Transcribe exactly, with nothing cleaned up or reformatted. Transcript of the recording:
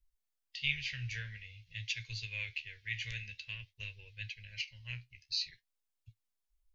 Teams from Germany and Czechoslovakia rejoined the top level of international hockey this year.